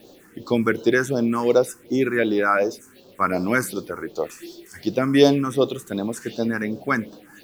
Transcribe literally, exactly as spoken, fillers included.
y convertir eso en obras y realidades para nuestro territorio. Aquí también nosotros tenemos que tener en cuenta